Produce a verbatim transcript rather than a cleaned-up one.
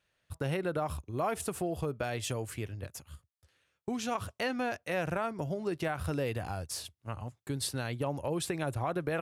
de hele dag live te volgen bij Zo vierendertig. Hoe zag Emmen er ruim honderd jaar geleden uit? Nou, kunstenaar Jan Oosting uit Hardenberg